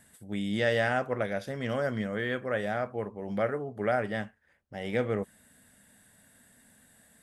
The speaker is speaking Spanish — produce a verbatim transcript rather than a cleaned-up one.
Fui allá por la casa de mi novia, mi novia vive por allá, por, por un barrio popular ya. Marica, pero